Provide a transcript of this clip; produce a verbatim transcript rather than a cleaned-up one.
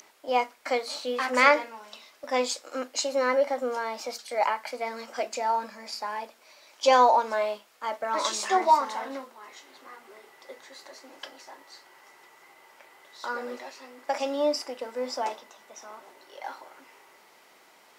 Yeah, because she's mad. Because she's mad because my sister accidentally put gel on her side. Gel on my eyebrow. But she still wants it. I don't know why she's mad. It just doesn't make any sense. It um, really doesn't. But can you scooch over so I can take this off? Yeah, hold on.